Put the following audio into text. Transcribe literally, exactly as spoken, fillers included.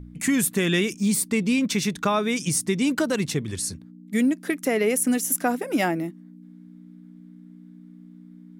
iki yüz T L'ye istediğin çeşit kahveyi istediğin kadar içebilirsin. Günlük kırk T L'ye sınırsız kahve mi yani?